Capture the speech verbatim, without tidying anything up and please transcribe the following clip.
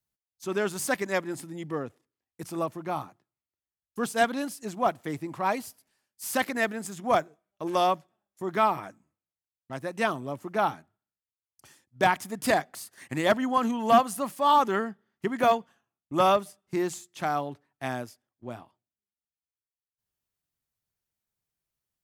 So there's a second evidence of the new birth. It's a love for God. First evidence is what? Faith in Christ. Second evidence is what? A love for God. Write that down, love for God. Back to the text. And everyone who loves the Father, here we go, loves his child as well.